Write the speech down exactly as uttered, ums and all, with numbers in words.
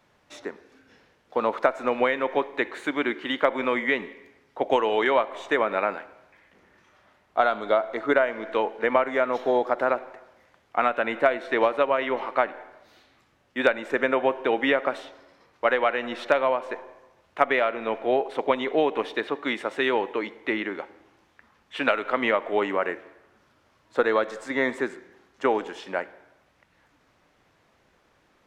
しても、この二つの燃え残ってくすぶる切り株のゆえに心を弱くしてはならない。アラムがエフライムとレマルヤの子を語らって、あなたに対して災いを図り、ユダに攻め上って脅かし、我々に従わせ、タベアルの子をそこに王として即位させようと言っているが、主なる神はこう言われる。それは実現せず成就しない。